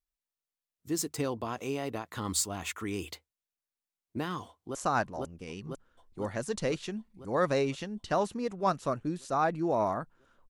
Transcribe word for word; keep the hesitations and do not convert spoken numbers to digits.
Visit tailbotai.com slash create. Now, let's sidelong game. Your hesitation, your evasion, tells me at once on whose side you are,